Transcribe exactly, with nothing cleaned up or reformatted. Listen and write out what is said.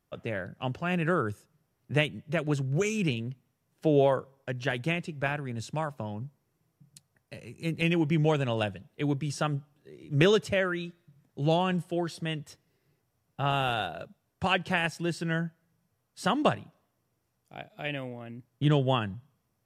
out there on planet Earth that, that was waiting for a gigantic battery in a smartphone, and, and it would be more than eleven. It would be some military, law enforcement, uh, podcast listener, somebody. I, I know one. You know one.